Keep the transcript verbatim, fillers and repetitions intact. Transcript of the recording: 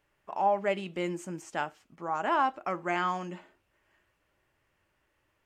already been some stuff brought up around